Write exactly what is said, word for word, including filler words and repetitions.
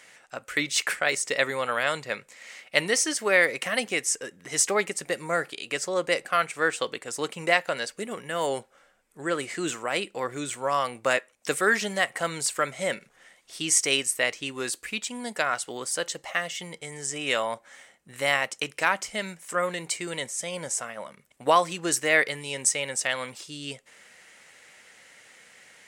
uh, preach Christ to everyone around him. And this is where it kind of gets, uh, his story gets a bit murky. It gets a little bit controversial because looking back on this, we don't know really who's right or who's wrong, but the version that comes from him, he states that he was preaching the gospel with such a passion and zeal that it got him thrown into an insane asylum. While he was there in the insane asylum, he